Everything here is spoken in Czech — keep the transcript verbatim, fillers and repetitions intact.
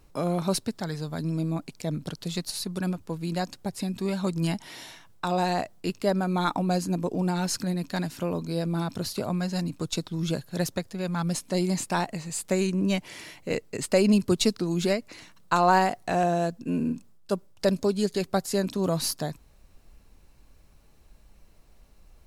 hospitalizovaní mimo I K E M, protože co si budeme povídat, pacientů je hodně, ale I K E M má omez, nebo u nás klinika nefrologie má prostě omezený počet lůžek, respektive máme stejně, stejně, stejný počet lůžek, ale to, ten podíl těch pacientů roste.